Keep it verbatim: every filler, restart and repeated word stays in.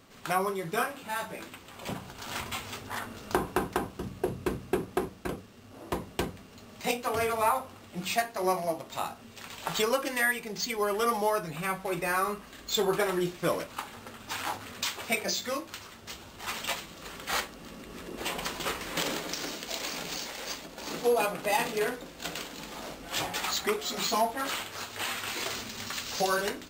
Now when you're done capping, take the ladle out and check the level of the pot. If you look in there, you can see we're a little more than halfway down, so we're going to refill it. Take a scoop, pull out a bag here, scoop some sulfur, pour it in.